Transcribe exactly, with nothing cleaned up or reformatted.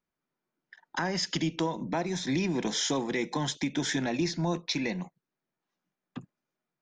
Ha escrito varios libros sobre constitucionalismo chileno.